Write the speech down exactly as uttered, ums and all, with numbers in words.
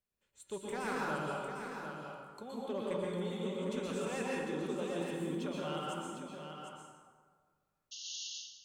Sto cazzo! Contro che mi comincia la sette, giusto dagli fiducia basta.